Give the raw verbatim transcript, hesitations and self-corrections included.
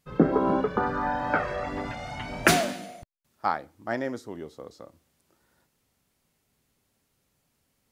Hi, my name is Julio Sosa.